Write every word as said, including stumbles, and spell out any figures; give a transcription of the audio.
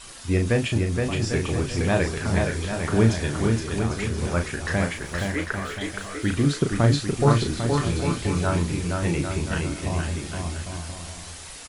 The invention, the invention cycle with pneumatic tires, coincident with the adoption of electric tractors, reduced the price of horses in eighteen ninety and eighteen ninety-five.